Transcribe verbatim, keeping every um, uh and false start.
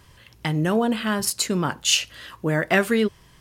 and no one has too much, where every